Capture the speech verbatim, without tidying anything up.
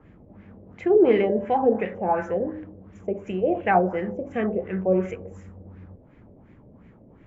two million four hundred thousand sixty-eight thousand six hundred forty-six.